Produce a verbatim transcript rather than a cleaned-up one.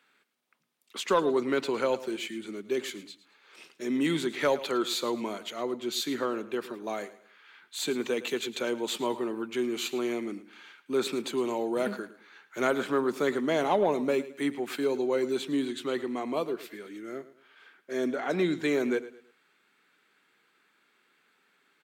struggled with mental health issues and addictions. And music helped her so much. I would just see her in a different light, sitting at that kitchen table, smoking a Virginia Slim and listening to an old record. And I just remember thinking, man, I want to make people feel the way this music's making my mother feel, you know? And I knew then that